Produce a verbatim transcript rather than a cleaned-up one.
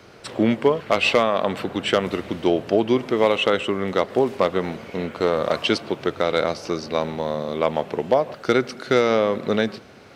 Scumpă. Așa am făcut și anul trecut două poduri pe Valea Șaișului lângă Apolt. Mai avem încă acest pod pe care astăzi l-am, l-am aprobat. Cred că înainte